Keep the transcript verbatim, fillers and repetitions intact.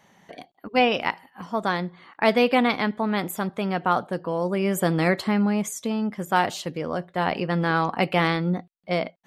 Wait, hold on. Are they going to implement something about the goalies and their time wasting? Because that should be looked at, even though, again, it